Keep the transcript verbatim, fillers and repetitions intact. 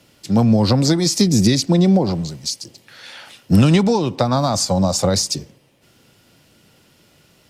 Мы можем заместить, здесь мы не можем заместить. Но не будут ананасы у нас расти.